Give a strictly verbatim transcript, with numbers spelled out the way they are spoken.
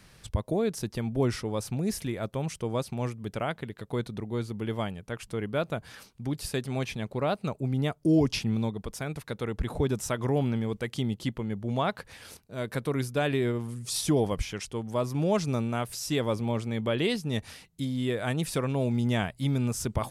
успокоиться, тем больше у вас мыслей о том, что у вас может быть рак или какое-то другое заболевание. Так что, ребята, будьте с этим очень аккуратны. У меня очень много пациентов, которые приходят с огромными вот такими кипами бумаг, которые сдали все вообще, что возможно, на все возможные болезни, и они все равно у меня именно с ипохондрией